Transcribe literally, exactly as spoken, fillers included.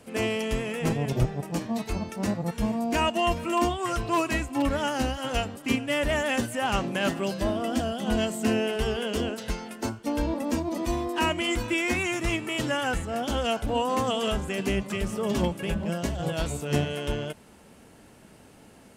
Ca o fluturi zbura tinerețea mea frumoasă. Amintiri mi lasă pozele ce s-o prin casă.